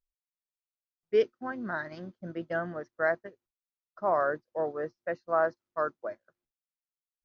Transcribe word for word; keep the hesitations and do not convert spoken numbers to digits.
Bitcoin mining can be done with graphics cards or with specialized hardware.